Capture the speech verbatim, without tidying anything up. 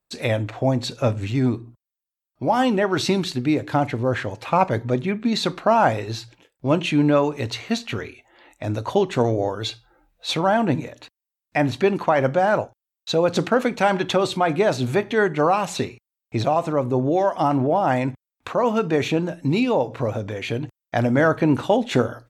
and points of view. Wine never seems to be a controversial topic, but you'd be surprised once you know its history and the culture wars surrounding it. And it's been quite a battle. So it's a perfect time to toast my guest, Victor Darasi. He's author of The War on Wine, Prohibition, Neo-Prohibition, and American Culture.